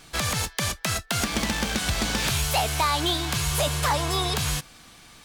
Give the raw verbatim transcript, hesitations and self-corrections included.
絶対に絶対に